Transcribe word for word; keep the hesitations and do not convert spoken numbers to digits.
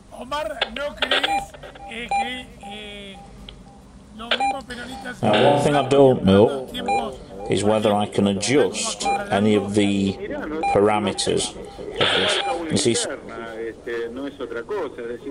Omar, ¿no crees eh, que eh, los mismos peronistas... Now, one thing I don't know is whether I can adjust any of the parameters of this. You see,